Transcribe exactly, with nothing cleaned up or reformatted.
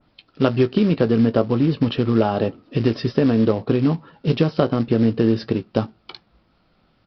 La biochimica del metabolismo cellulare e del sistema endocrino è già stata ampiamente descritta.